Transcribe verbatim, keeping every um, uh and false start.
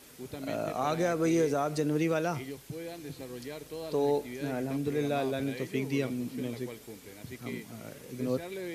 आ गया भाई अज़ाब जनवरी वाला, तो अल्हम्दुलिल्लाह अल्लाह ने तौफीक दी, हम इग्नोर